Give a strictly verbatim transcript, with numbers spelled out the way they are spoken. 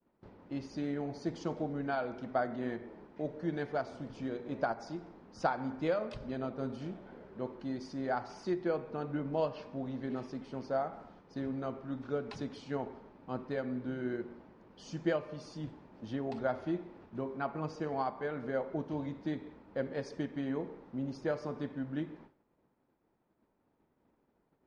et c'est une section communale qui n'a pas aucune infrastructure étatique, sanitaire, bien entendu. Donc c'est à sept heures de temps de marche pour arriver dans cette section. Ça. C'est une plus grande section en termes de superficie géographique. Donc nous avons lancé un appel vers l'autorité M S P P O, Ministère de la Santé publique,